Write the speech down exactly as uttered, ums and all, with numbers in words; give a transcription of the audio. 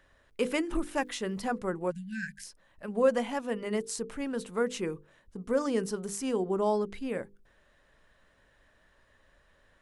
If imperfection tempered were the wax, and were the heaven in its supremest virtue, the brilliance of the seal would all appear.